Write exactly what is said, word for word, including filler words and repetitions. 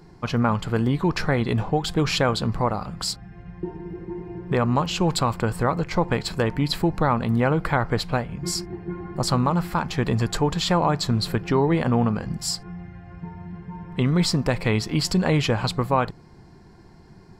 large amount of illegal trade in hawksbill shells and products. They are much sought after throughout the tropics for their beautiful brown and yellow carapace plates that are manufactured into tortoiseshell items for jewellery and ornaments. In recent decades, Eastern Asia has provided